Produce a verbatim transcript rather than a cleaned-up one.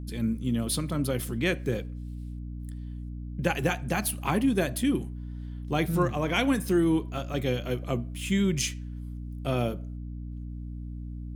And, you know, sometimes I forget that that, that that's, I do that too. Like for, mm. like I went through a, like a, a, a huge, uh,